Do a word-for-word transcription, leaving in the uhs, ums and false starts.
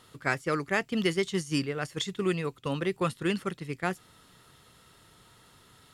Au lucrat timp de zece zile, la sfârșitul lunii octombrie, construind fortificații